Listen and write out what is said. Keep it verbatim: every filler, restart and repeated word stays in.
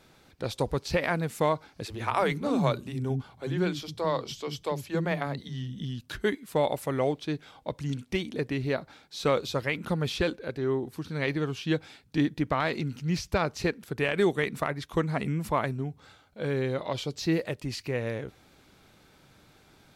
der står på tæerne for, altså vi har jo ikke noget hold lige nu, og alligevel så står, står, står firmaer i, i kø for at få lov til at blive en del af det her. Så, så rent kommercielt er det jo fuldstændig rigtigt, hvad du siger. Det, det er bare en gnist, der er tændt, for det er det jo rent faktisk kun herindefra endnu. Øh, og så til, at det skal